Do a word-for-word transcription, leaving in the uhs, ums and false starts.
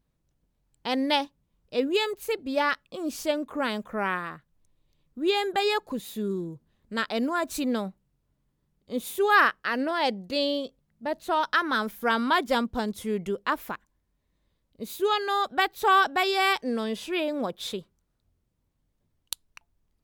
Ɛnnɛ, ewiem tebea nhyɛ nkuran koraa. Wiem bɛyɛ kusuu, na ɛno akyi no, nsuo a ano ɛden bɛtɔ ama mframa gyampɔnturudu afa. Nsuo no bɛtɔ bɛyɛ nnɔnhwere nwɔtwe.